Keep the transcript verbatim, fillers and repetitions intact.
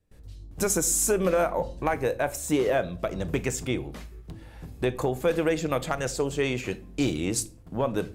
This is similar like a F C A M, but in a bigger scale. The Confederation of China Association is one of the